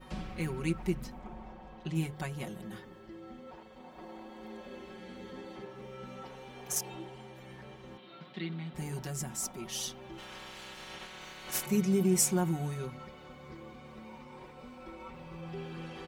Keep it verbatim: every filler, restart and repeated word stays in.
Euripid, lijepa Jelena. Primetaju da zaspiš. Stidljivi slavuju.